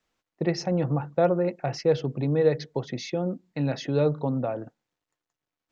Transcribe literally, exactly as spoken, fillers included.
Tres años más tarde hacía su primera exposición en la ciudad condal.